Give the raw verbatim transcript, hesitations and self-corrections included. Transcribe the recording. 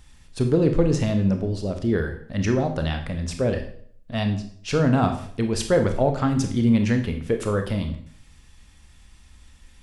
So Billy put his hand in the bull's left ear and drew out the napkin and spread it. And, sure enough, it was spread with all kinds of eating and drinking fit for a king.